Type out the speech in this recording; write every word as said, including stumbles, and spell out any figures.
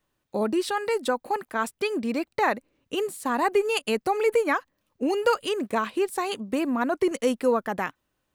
Audition ᱨᱮ ᱡᱚᱠᱷᱚᱱ casting director ᱤᱧ ᱥᱟᱨᱟᱫᱤᱱᱮ ᱮᱛᱚᱢ ᱞᱤᱫᱤᱧᱟ ᱩᱱᱫᱚ ᱤᱧ ᱜᱟᱹᱦᱤᱨ ᱥᱟᱹᱦᱤᱡ ᱵᱮᱼᱢᱟᱱᱚᱛᱤᱧ ᱟᱹᱭᱠᱟᱹᱣ ᱟᱠᱟᱫᱟ ᱾